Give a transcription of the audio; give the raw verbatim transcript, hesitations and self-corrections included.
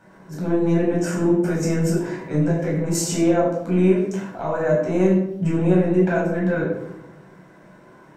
इसमें नियमित flute presence in the techniques चाहिए आपके लिए। अब आ जाते हैं जूनियर हिंदी ट्रांसलेटर।